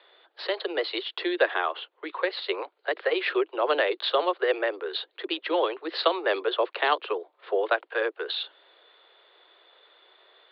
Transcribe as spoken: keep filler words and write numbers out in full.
sent a message to the House requesting that they should nominate some of their members to be joined with some members of Council for that purpose.